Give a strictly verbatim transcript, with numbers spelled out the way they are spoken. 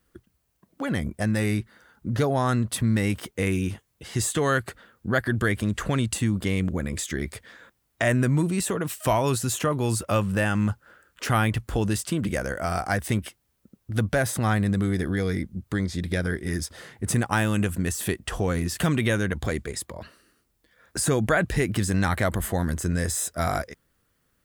winning. And they go on to make a historic, record-breaking twenty-two game winning streak. And the movie sort of follows the struggles of them trying to pull this team together. Uh, I think the best line in the movie that really brings you together is, "It's an island of misfit toys come together to play baseball." So Brad Pitt gives a knockout performance in this. Uh,